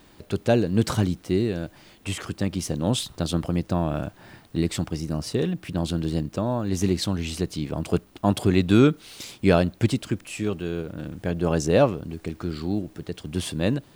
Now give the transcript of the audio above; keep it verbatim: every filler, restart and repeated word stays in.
Totale neutralité euh, du scrutin qui s'annonce. Dans un premier temps, euh, l'élection présidentielle, puis dans un deuxième temps, les élections législatives. Entre, entre les deux, il y aura une petite rupture de euh, période de réserve de quelques jours ou peut-être deux semaines.